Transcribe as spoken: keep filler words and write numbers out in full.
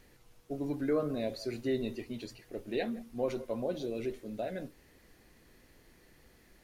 Углубленное обсуждение технических проблем может помочь заложить фундамент